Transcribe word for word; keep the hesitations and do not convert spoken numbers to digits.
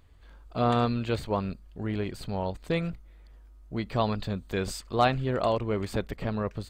Um, just one really small thing. We commented this line here out where we set the camera pos